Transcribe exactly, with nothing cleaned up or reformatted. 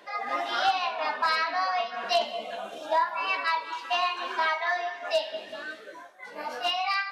Dios me